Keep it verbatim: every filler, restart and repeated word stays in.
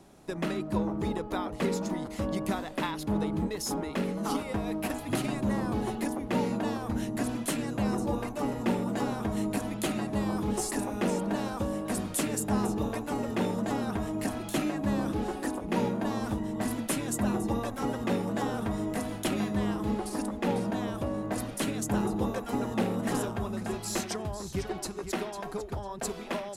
The Mako, read about history. You gotta ask, will they miss me? Yeah, cause we can now, cause we won't now, cause we can now, walking on the moon now, cause we can now, cause we won't now, cause we can't stop walking on the moon now, cause we can now, cause we won't now, cause we can't stop walking on the moon now, cause we can now, cause we won't now, cause we can't stop walking on the moon now. Cause I wanna live strong, give until it's gone, go on till we all